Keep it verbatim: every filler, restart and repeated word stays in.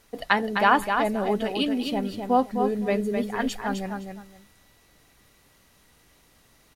mit einem Gasbrenner oder ähnlichem vorglühen, wenn sie nicht ansprangen.